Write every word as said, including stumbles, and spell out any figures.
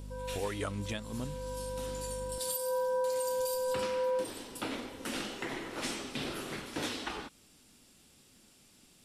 Poor young gentleman.